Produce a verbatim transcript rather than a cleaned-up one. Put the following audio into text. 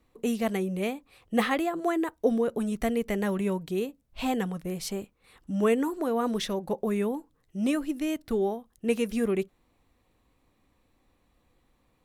ĩiganaine na harĩa mwena ũmwe ũnyitanĩte na ũrĩa ũngĩ hena mũthece. Mwena ũmwe wa mũcongo ũyũ nĩ ũhithĩtwo nĩ gĩthiũrũrĩ